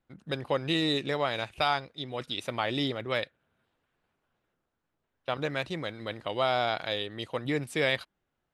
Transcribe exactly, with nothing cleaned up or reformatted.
เป็นคนที่เรียกว่าไงนะสร้างอีโมจิสไมลี่มาด้วยจำได้ไหมที่เหมือนเหมือนกับว่าไอ้มีคนยื่นเสื้อให้เขา